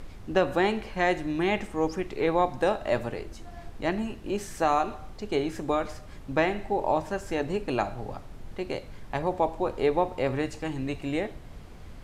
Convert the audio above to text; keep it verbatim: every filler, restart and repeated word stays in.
The bank has made profit above the average, यानी इस साल, ठीक है, इस वर्ष बैंक को औसत से अधिक लाभ हुआ। ठीक है, आई होप आपको एबव एवरेज का हिंदी क्लियर